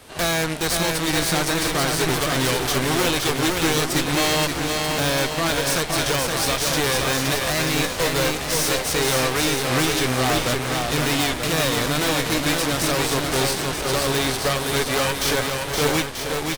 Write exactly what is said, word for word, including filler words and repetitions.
Um, the small to medium-sized enterprises that we've got in Yorkshire, we really good. We created more uh, private sector jobs last year than any other city or re region rather in the U K. And I know we keep beating ourselves up as sort of Leeds, Bradford, Yorkshire, but we, we